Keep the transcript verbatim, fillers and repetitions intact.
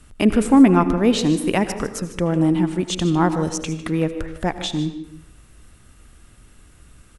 In performing operations, the experts of Dorlin have reached a marvelous degree of perfection.